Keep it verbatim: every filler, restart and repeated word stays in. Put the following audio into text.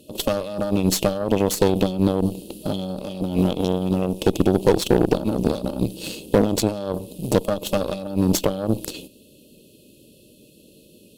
file add-on installed, it'll say download uh, add-on right here, and it'll take you to the Play Store to download the add-on. But once you have the Foxfile add-on installed,